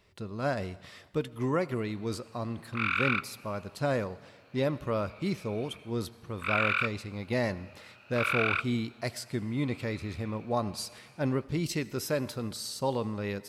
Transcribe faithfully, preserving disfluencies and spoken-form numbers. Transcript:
delay. But Gregory was unconvinced by the tale. The emperor, he thought, was prevaricating again. Therefore he excommunicated him at once and repeated the sentence solemnly at